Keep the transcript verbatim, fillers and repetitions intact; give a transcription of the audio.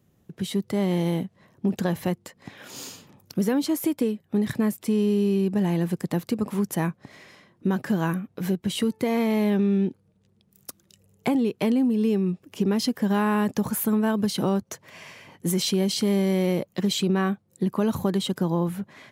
פשוט אה, מוטרפת. וזה מה שעשיתי. ונכנסתי בלילה וכתבתי בקבוצה מה קרה, ופשוט אה, אין לי, אין לי מילים, כי מה שקרה תוך עשרים וארבע שעות, זה שיש אה, רשימה לכל החודש הקרוב,